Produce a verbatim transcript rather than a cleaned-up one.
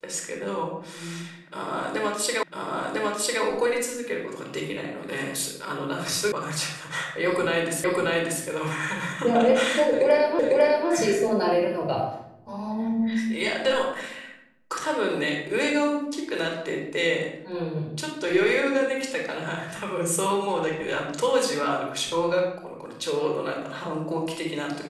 ですけど、あーでも私が、あーでも私が怒り続けることができないので、すあの、なんかすぐ分かっちゃった。よくないです。よくないですけど。いや、え、うらやま、羨ましい、そうなれるのが。ああ、いや、でも、多分ね、上が大きくなってて、うん。ちょっと余裕ができたから、多分そう思うだけで、あの当時は小学校の頃ちょうどなんか反抗期的な時